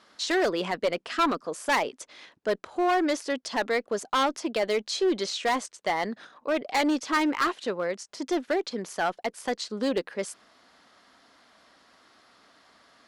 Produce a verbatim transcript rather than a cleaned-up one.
surely have been a comical sight, but poor Mister Tebrick was altogether too distressed then, or at any time afterwards, to divert himself at such ludicrous